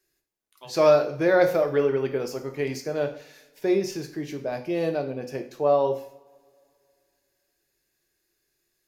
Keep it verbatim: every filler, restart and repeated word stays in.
Okay. So uh, there I felt really, really good. I was like, okay, he's going to phase his creature back in. I'm going to take twelve.